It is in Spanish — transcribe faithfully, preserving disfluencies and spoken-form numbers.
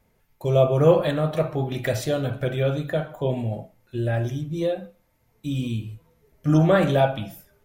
Colaboró en otras publicaciones periódicas como "La Lidia" y "Pluma y Lápiz".